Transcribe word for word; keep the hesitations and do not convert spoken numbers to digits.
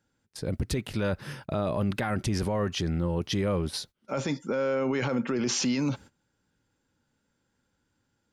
in particular uh, on guarantees of origin or G Os? I think uh, we haven't really seen